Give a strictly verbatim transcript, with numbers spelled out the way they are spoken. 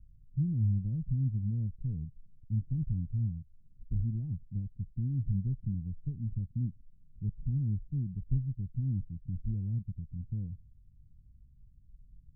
He may have all kinds of moral courage, and sometimes has, but he lacks that sustaining conviction of a certain technique which finally freed the physical sciences from theological control.